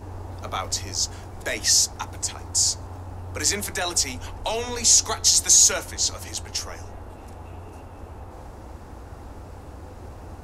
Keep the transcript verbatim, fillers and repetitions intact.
about his base appetites. But his infidelity only scratches the surface of his betrayal.